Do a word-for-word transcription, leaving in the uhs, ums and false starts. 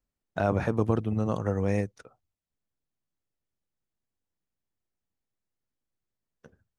أه بحب برضو ان انا اقرا روايات.